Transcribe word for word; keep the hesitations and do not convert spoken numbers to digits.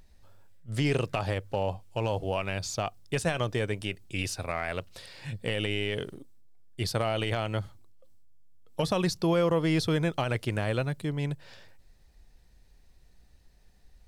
virtahepo olohuoneessa, ja sehän on tietenkin Israel. Eli Israelihan osallistuu Euroviisuihin ainakin näillä näkymin.